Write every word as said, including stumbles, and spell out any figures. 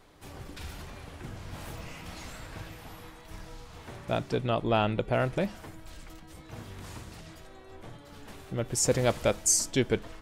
That did not land, apparently. He might be setting up that stupid